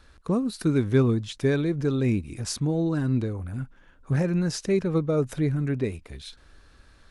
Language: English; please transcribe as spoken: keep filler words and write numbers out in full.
Close to the village there lived a lady, a small landowner, who had an estate of about three hundred acres.